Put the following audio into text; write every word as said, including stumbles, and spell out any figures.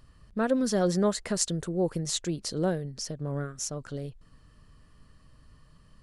Mademoiselle is not accustomed to walk in the streets alone, said Morin sulkily.